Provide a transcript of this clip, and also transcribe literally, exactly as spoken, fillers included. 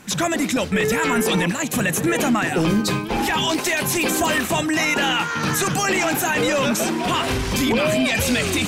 Comedy Club mit Hermanns und dem leicht verletzten Mittermeier. Und? Ja, und der zieht voll vom Leder. Zu Bulli und seinen Jungs. Ha, die machen jetzt mächtig